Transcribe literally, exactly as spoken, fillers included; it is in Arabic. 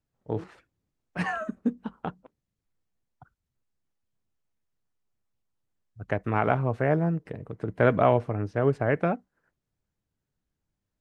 اوف. كانت مع القهوة فعلا، كان- كنت طالب قهوة فرنساوي ساعتها.